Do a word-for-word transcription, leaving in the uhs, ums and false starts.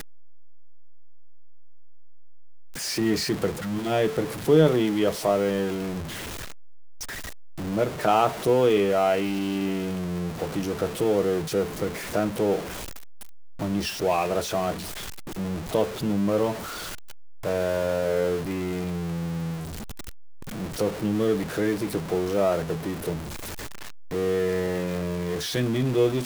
Sì, sì, perché non hai, perché poi arrivi a fare il, il mercato e hai pochi giocatori, cioè perché tanto ogni squadra ha un tot numero eh, di un tot numero di crediti che può usare, capito? E essendo in dodici